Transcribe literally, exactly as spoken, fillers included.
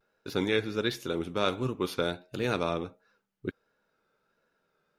See on Jeesuse ristilemise päev kurbuse ja leinapäev,